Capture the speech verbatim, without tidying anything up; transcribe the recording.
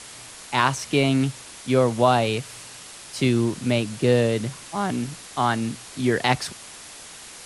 asking your wife to make good on on your ex